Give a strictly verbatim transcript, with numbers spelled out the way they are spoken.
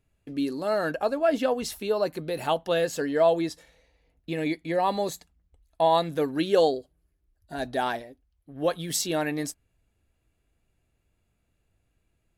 to be learned. Otherwise, you always feel like a bit helpless, or you're always, you know, you're, you're almost on the real uh, diet. What you see on an Instagram.